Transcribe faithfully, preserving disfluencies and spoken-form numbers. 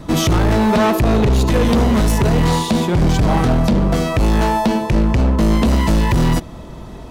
Im Scheinwerferlicht ihr junges Lächeln strahlt.